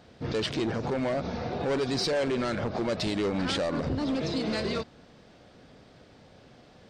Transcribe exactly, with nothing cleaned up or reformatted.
تشكيل الحكومة هو الذي سيعلن عن حكومته اليوم إن شاء الله. نجم تفيدنا اليوم.